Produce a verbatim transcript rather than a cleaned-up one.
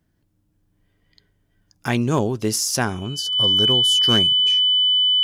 I know this sounds a little strange,